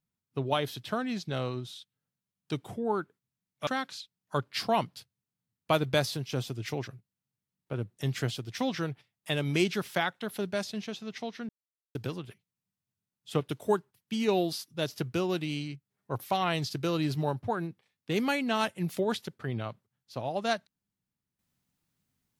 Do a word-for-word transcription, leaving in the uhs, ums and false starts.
the wife's attorneys knows, the court contracts are trumped by the best interest of the children, by the interest of the children. And a major factor for the best interest of the children is stability. So if the court feels that stability or finds stability is more important, they might not enforce the prenup. So all that